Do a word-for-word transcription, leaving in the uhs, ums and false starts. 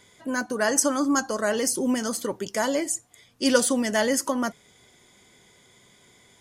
Natural son los matorrales húmedos tropicales y los humedales con matorrales